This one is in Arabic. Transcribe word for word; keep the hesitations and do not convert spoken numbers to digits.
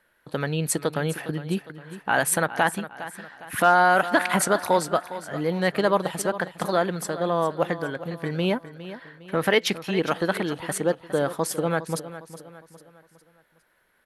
تمانين ستة وتمانين في الحدود دي على السنه بتاعتي. فرحت داخل حاسبات خاص بقى، لان كده برضه حاسبات كانت بتاخد اقل من صيدله بواحد ولا اتنين في المية، فما فرقتش كتير. رحت داخل حاسبات خاص في جامعه مصر.